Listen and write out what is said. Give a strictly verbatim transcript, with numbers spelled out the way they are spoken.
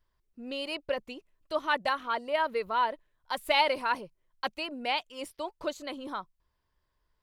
ਮੇਰੇ ਪ੍ਰਤੀ ਤੁਹਾਡਾ ਹਾਲੀਆ ਵਿਵਹਾਰ ਅਸਹਿ ਰਿਹਾ ਹੈ ਅਤੇ ਮੈਂ ਇਸ ਤੋਂ ਖੁਸ਼ ਨਹੀਂ ਹਾਂ।